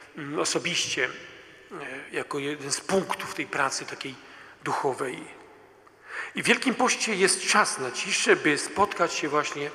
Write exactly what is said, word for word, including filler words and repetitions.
osobiście jako jeden z punktów tej pracy takiej duchowej. I w Wielkim Poście jest czas na ciszę, by spotkać się właśnie